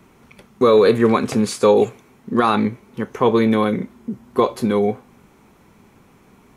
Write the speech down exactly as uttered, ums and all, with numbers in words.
well, if you're wanting to install RAM, you're probably knowing, got to know